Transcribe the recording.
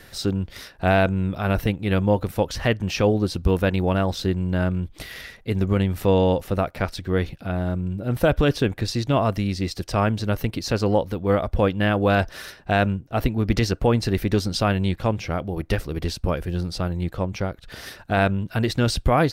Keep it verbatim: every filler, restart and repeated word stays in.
and um, and I think, you know, Morgan Fox head and shoulders above anyone else in um, in the running for for that category. Um, and fair play to him, because he's not had the easiest of times, and I think it says a lot that we're at a point now where um, I think we'd be disappointed if he doesn't sign a new contract. Well, we'd definitely be disappointed if he doesn't sign a new contract. Um, and it's no surprise